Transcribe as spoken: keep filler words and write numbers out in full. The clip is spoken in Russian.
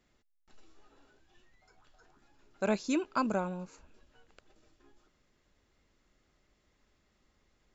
рахим абрамов